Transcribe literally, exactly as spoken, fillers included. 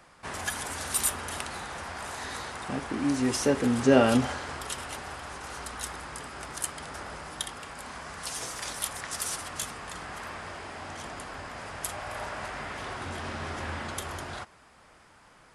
Might be easier said than done.